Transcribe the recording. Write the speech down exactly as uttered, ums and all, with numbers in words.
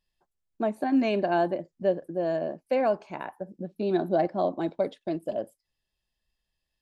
My son named uh, the, the, the feral cat, the, the female, who I call my porch princess.